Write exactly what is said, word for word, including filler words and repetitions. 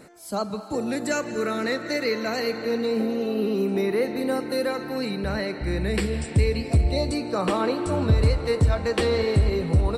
सब भुल जा पुराने तेरे लायक नहीं, मेरे बिना तेरा कोई नायक नहीं। तेरी अगे दी कहानी तू मेरे ते छड्ड दे, हुण